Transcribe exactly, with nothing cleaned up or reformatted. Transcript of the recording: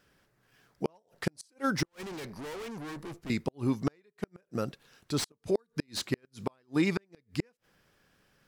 Well, consider joining a growing group of people who've made a commitment to support these kids by leaving a gift